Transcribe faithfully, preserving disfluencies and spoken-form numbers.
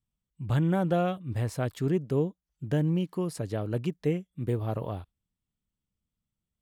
ᱵᱟᱱᱱᱟᱫᱟ ᱵᱷᱮᱥᱟ ᱪᱩᱨᱤᱛ ᱫᱚ ᱫᱟᱹᱱᱢᱤ ᱠᱚ ᱥᱟᱡᱟᱣ ᱞᱟᱹᱜᱤᱫ ᱛᱮ ᱵᱮᱣᱦᱟᱨᱚᱜᱼᱟ ᱾